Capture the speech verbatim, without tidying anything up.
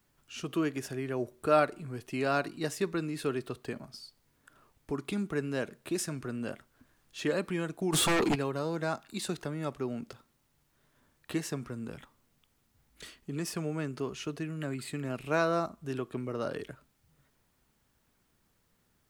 Yo tuve que salir a buscar, investigar y así aprendí sobre estos temas. ¿Por qué emprender? ¿Qué es emprender? Llegué al primer curso y la oradora hizo esta misma pregunta. ¿Qué es emprender? En ese momento yo tenía una visión errada de lo que en verdad era.